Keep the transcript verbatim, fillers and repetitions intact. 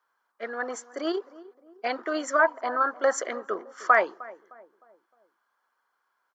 N one is three, N two is what? N one plus N two, five.